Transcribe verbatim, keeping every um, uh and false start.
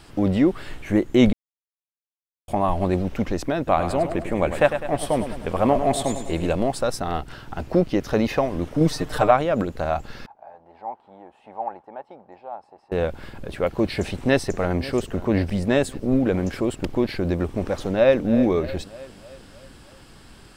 audio, je vais également prendre un rendez-vous toutes les semaines par exemple, et puis on va le faire ensemble, et vraiment ensemble. Et évidemment, ça c'est un, un coût qui est très différent. Le coût c'est très variable. Tu as des gens qui, suivant les thématiques déjà, c'est, c'est, tu vois, coach fitness, c'est pas la même chose que coach business ou la même chose que coach développement personnel ou euh, je sais.